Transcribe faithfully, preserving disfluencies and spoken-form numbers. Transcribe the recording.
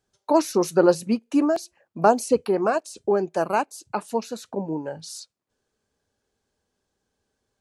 Cossos de les víctimes van ser cremats o enterrats a fosses comunes.